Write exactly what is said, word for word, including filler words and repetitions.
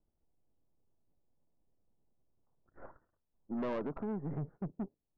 No, yo creo que sí.